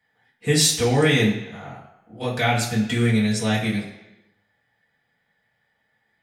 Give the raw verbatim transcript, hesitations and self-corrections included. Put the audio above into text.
his story and uh, what God has been doing in his life, even